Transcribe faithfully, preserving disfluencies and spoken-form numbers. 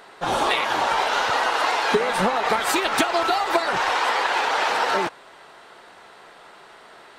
Oh, man. Here's Hook. Garcia doubled over.